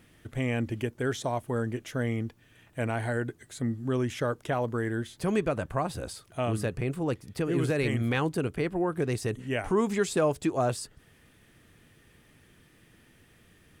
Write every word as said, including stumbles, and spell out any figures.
Japan to get their software and get trained. And I hired some really sharp calibrators. Tell me about that process. Um, was that painful? Like, tell me, was, was that painful. a mountain of paperwork, or they said, yeah. prove yourself to us?